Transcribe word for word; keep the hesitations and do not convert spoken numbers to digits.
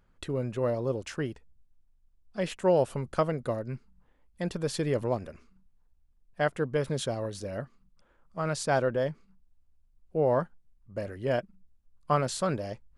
to enjoy a little treat, I stroll from Covent Garden into the City of London, after business hours there, on a Saturday, or, better yet, on a Sunday,